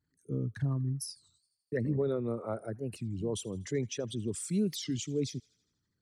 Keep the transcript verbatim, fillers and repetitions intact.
uh, comments. Yeah, he went on. A, I think he was also on Drink Champs. It was a field situation.